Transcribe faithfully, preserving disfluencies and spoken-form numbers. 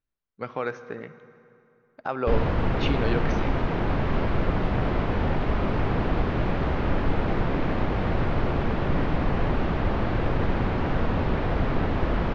Mejor este, hablo chino, yo qué sé.